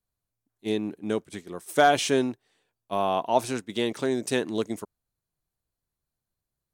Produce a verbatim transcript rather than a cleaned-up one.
in no particular fashion. Uh, officers began clearing the tent and looking for